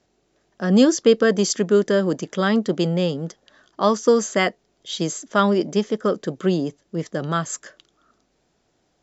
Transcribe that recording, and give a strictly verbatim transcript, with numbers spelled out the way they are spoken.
a newspaper distributor who declined to be named also said she's found it difficult to breathe with the mask